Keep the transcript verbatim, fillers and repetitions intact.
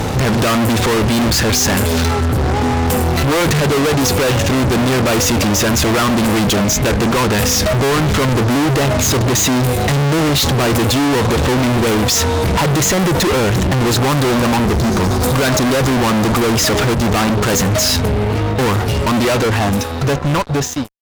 have done before Venus herself. Word had already spread through the nearby cities and surrounding regions that the goddess, born from the blue depths of the sea and nourished by the dew of the foaming waves, had descended to earth and was wandering among the people, granting everyone the grace of her divine presence. Or, on the other hand, that not the sea